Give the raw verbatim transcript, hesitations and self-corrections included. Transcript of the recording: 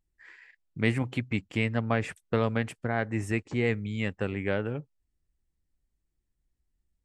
Mesmo que pequena, mas pelo menos pra dizer que é minha, tá ligado?